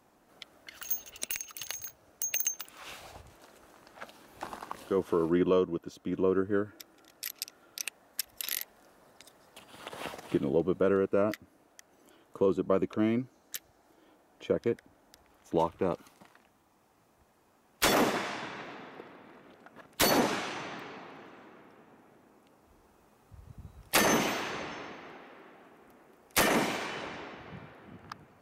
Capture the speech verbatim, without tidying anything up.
Go for a reload with the speed loader here. Getting a little bit better at that. Close it by the crane. Check it. It's locked up.